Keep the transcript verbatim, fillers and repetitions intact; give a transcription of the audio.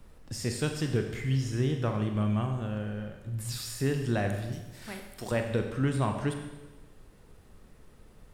c'est ça, tu sais, de puiser dans les moments euh, difficiles de la vie ouais. pour être de plus en plus